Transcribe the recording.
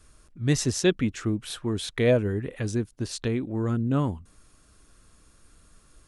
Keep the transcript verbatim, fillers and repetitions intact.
Mississippi troops were scattered as if the state were unknown.